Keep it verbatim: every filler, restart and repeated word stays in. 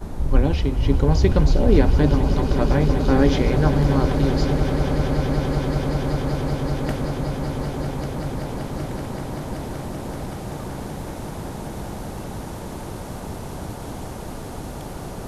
Voilà, j'ai j'ai commencé comme ça et après dans, dans le travail, dans le travail j'ai énormément appris aussi.